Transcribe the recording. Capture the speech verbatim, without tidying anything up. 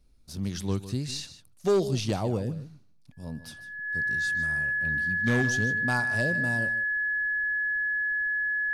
het mislukt is. Volgens jou, hè. Want dat is maar een hypnose. Maar, hè, maar